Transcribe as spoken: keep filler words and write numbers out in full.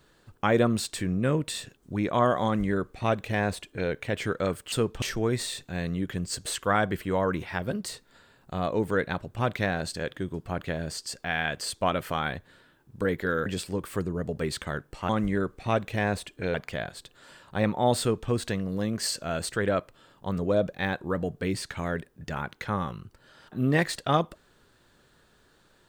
Items to note, we are on your podcast uh, catcher of choice, and you can subscribe if you already haven't uh, over at Apple Podcasts, at Google Podcasts, at Spotify, Breaker. Just look for the Rebel Base Card pod- on your podcast. Uh, podcast. I am also posting links uh, straight up on the web at rebel base card dot com. Next up,